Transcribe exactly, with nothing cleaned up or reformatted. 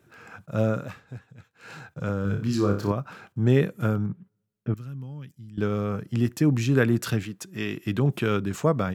Euh, euh, bisous à toi. Mais euh, vraiment, il, euh, il était obligé d'aller très vite. Et, et donc, euh, des fois, bah,